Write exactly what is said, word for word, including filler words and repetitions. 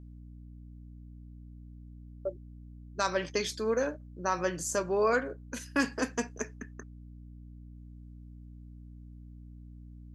Dava-lhe textura, dava-lhe sabor.